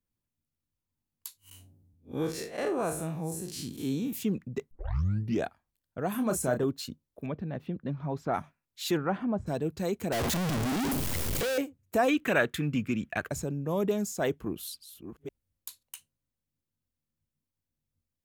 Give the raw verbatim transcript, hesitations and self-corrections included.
Eh ba zan Hausa ce yin fim da Indiya. Rahama Sadau ce kuma tana fim ɗin Hausa. Shin Rahama Sadau ta yi karatun digiri? Eh, ta yi karatun digiri a ƙasar Northern Cyprus.